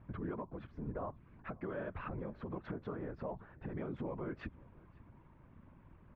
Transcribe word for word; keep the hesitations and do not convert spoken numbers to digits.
돌려받고 싶습니다. 학교의 방역 소독 철저히 해서 대면 수업을 집